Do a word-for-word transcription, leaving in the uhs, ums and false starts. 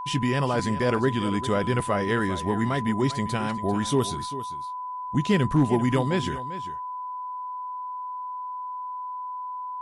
We should be analyzing data regularly to identify areas where we might be wasting time or resources. We can't improve what we don't measure.